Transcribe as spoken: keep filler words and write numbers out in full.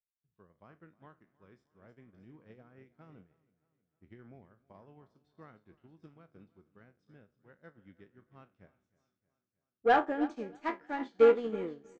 for a vibrant marketplace driving the new A I economy. To hear more, follow or subscribe to Tools and Weapons with Brad Smith wherever you get your podcasts. Welcome to TechCrunch Daily News.